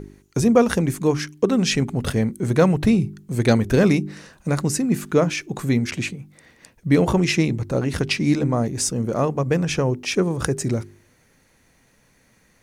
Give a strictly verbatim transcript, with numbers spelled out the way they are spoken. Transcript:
אז אם בא לכם לפגוש עוד אנשים כמותכם, וגם אותי וגם את רלי, אנחנו עושים מפגש עוקבים שלישי. ביום חמישי, בתאריך התשיעי למאי עשרים וארבע, בין השעות שבע וחצי ל...